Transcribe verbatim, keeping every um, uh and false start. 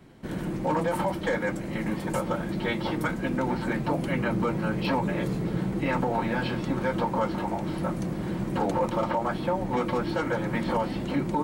On a n'importe quel élu, c'est pas ça. Qui nous vous souhaitons une bonne journée et un bon voyage si vous êtes en correspondance. Pour votre information, votre sol est sur un site